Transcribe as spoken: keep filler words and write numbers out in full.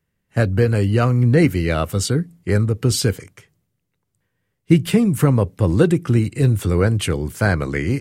had been a young Navy officer in the Pacific. He came from a politically influential family